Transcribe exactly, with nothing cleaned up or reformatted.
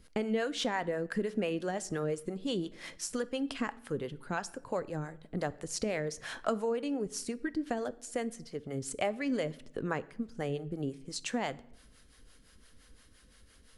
and no shadow could have made less noise than he, slipping cat-footed across the courtyard and up the stairs, avoiding with super-developed sensitiveness every lift that might complain beneath his tread.